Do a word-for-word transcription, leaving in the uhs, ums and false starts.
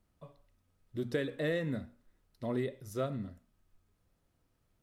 de telle haine dans les âmes.